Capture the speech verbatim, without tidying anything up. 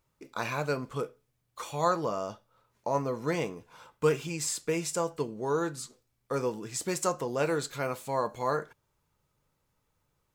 I had him put Carla on the ring, but he spaced out the words, or the he spaced out the letters kind of far apart.